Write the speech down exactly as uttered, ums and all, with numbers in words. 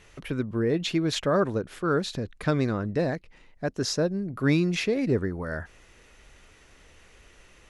Up to the bridge, he was startled at first, at coming on deck, at the sudden green shade everywhere.